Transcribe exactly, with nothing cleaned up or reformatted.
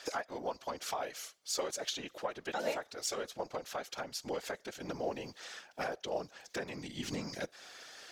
one point five. So it's actually quite a big okay. factor. So it's one point five times more effective in the morning at dawn than in the evening.